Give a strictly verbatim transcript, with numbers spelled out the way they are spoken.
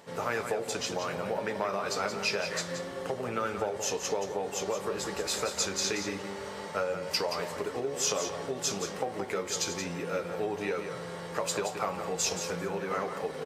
the higher voltage line, and what I mean by that is I haven't checked, probably nine volts or twelve volts or whatever it is that gets fed to the C D um, drive, but it also ultimately probably goes to the um, audio, perhaps the op amp or something, the audio output.